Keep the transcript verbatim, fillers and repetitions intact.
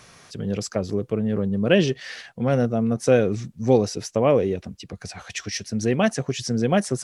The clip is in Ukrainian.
мені розказували про нейронні мережі, у мене там на це волоси вставали, і я там типу казав, хочу, хочу цим займатися, хочу цим займатися,